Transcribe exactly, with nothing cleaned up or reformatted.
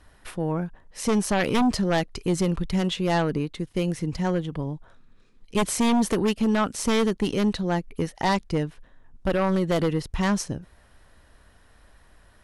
For, since our intellect is in potentiality to things intelligible, it seems that we cannot say that the intellect is active, but only that it is passive.